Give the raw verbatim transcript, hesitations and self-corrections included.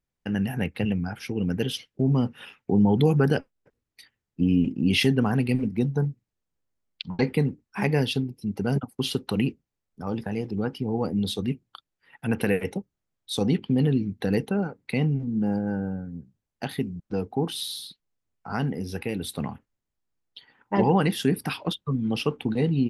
ان احنا نتكلم معاه في شغل مدارس الحكومه، والموضوع بدأ ي- يشد معانا جامد جدا. لكن حاجه شدت انتباهنا في وسط الطريق هقول لك عليها دلوقتي، هو ان صديق، انا ثلاثه، صديق من الثلاثه كان آه، اخد كورس عن الذكاء الاصطناعي، حلو. وهو نفسه يفتح اصلا نشاط تجاري